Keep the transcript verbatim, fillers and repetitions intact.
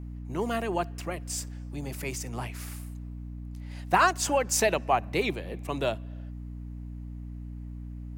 no matter what threats we may face in life. That's what set apart David from the